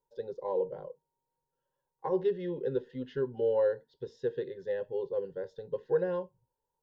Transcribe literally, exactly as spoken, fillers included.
is all about. I'll give you in the future more specific examples of investing, but for now,